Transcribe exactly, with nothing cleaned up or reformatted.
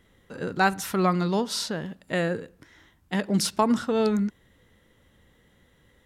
Uh, laat het verlangen los. Uh, uh, ontspan gewoon.